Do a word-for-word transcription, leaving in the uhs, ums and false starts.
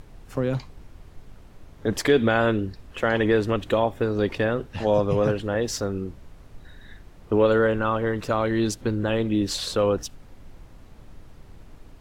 for you? It's good, man. Trying to get as much golf as I can while the weather's nice, and the weather right now here in Calgary has been nineties, so it's